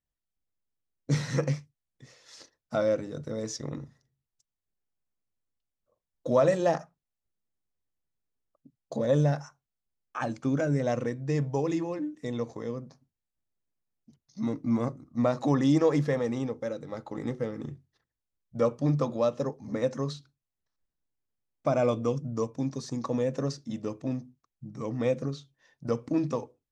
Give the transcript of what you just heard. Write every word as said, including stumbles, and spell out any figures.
A ver, yo te voy a decir uno. ¿Cuál es la, cuál es la altura de la red de voleibol en los juegos mo- mo- masculino y femenino? Espérate, masculino y femenino. Dos punto cuatro metros para los dos, dos punto cinco metros y dos punto dos metros, dos punto